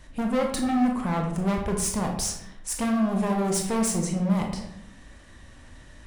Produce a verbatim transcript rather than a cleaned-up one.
He walked among the crowd with rapid steps, scanning the various faces he met.